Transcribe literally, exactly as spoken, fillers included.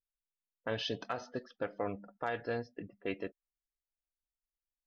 Ancient Aztecs performed fire dance dedicated